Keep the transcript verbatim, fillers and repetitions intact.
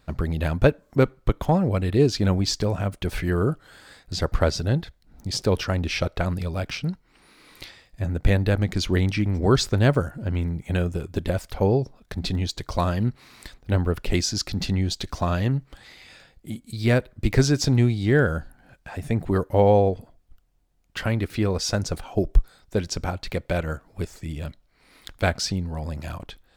I'm bringing down. But, but, but calling what it is, you know, we still have De Fuhrer as our president. He's still trying to shut down the election. And the pandemic is raging worse than ever. I mean, you know, the, the death toll continues to climb. The number of cases continues to climb. Yet, because it's a new year, I think we're all trying to feel a sense of hope that it's about to get better with the uh, vaccine rolling out.